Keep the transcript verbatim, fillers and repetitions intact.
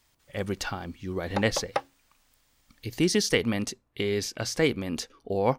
every time you write an essay. A thesis statement is a statement or